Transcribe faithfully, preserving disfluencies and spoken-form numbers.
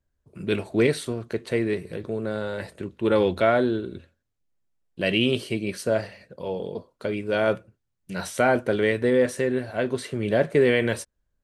de los huesos, ¿cachai? De alguna estructura vocal, laringe quizás, o cavidad nasal, tal vez debe ser algo similar que deben hacer.